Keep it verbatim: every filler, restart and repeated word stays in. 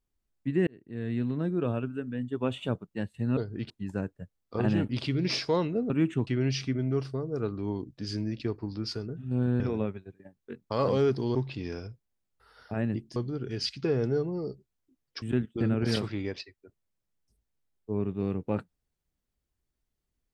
Bir de e, yılına göre harbiden bence başyapıt. Yani senaryo Evet, ik- iyi zaten. Tabii canım, Hani iki bin üç falan değil mi? senaryo çok iki bin üç-iki bin dört falan herhalde o dizinin ilk yapıldığı sene. e, Yani. olabilir yani. Ben Ha tam evet, o çok iyi ya. aynen İlk olabilir. Eski de yani ama güzel bir senaryo bölümleri çok iyi yazmış. gerçekten. Doğru doğru. Bak